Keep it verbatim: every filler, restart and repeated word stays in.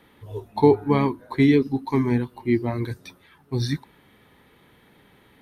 ko bakwiye gukomera ku ibanga ati “Uzi ko